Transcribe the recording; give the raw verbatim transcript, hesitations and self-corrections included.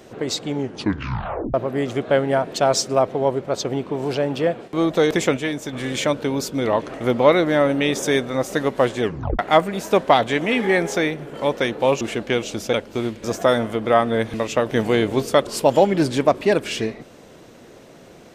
Europejskimi. Zapowiedź wypełnia czas dla połowy pracowników w urzędzie. Był to tysiąc dziewięćset dziewięćdziesiąty ósmy rok. Wybory miały miejsce jedenastego października, a w listopadzie mniej więcej o tej porze się pierwszy sejm, który zostałem wybrany marszałkiem województwa. Sławomir Zgrzywa pierwszy